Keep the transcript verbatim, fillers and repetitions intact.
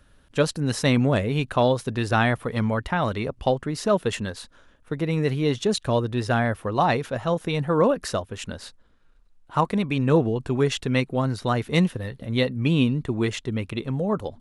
Just in the same way, he calls the desire for immortality a paltry selfishness, forgetting that he has just called the desire for life a healthy and heroic selfishness. How can it be noble to wish to make one's life infinite and yet mean to wish to make it immortal?